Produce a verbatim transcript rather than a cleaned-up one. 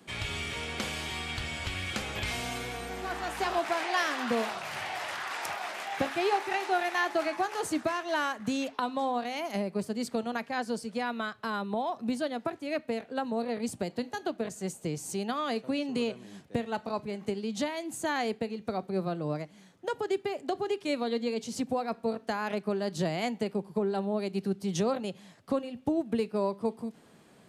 Cosa stiamo parlando? Perché io credo, Renato, che quando si parla di amore, eh, questo disco non a caso si chiama Amo, bisogna partire per l'amore e il rispetto, intanto per se stessi, no? E quindi per la propria intelligenza e per il proprio valore. Dopodiché, dopodiché, voglio dire, ci si può rapportare con la gente, con, con l'amore di tutti i giorni, con il pubblico, con,